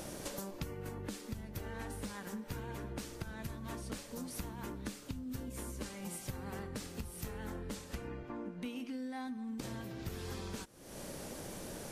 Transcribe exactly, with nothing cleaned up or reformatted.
Biglang